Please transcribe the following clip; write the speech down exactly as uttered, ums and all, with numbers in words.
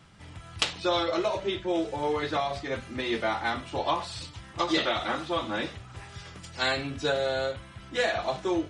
So, a lot of people are always asking me about amps, or us, us yeah. about amps, aren't they? And, uh, yeah, I thought